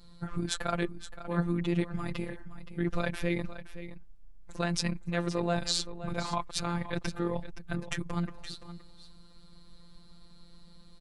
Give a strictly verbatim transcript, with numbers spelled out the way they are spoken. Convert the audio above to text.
Who's got it, or who did it, my dear, replied Fagin, glancing, nevertheless, with a hawk's eye at the girl and the two bundles.